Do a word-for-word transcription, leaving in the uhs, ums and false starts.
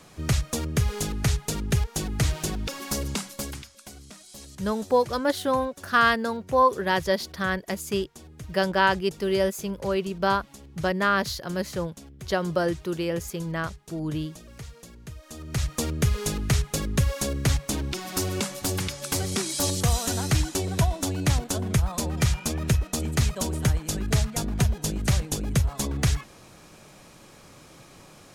ꯅꯣꯡꯄꯣꯛ ꯑꯃꯁꯨꯡ ꯈꯥ ꯅꯣꯡꯄꯣꯛ ꯔꯥꯖꯁꯊꯥꯟ ꯑꯁꯤ ꯒꯪꯒꯥꯒꯤ ꯇꯨꯔꯦꯜꯁꯤꯡ ꯑꯣꯏꯔꯤꯕ ꯕꯅꯥꯁ ꯑꯃꯁꯨꯡ ꯆꯝꯕꯜ ꯇꯨꯔꯦꯜꯁꯤꯡꯅ ꯄꯨꯔꯤ꯫